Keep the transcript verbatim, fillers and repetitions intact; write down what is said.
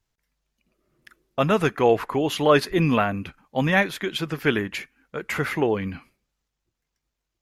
Another golf course lies inland, on the outskirts of the village, at Trefloyne.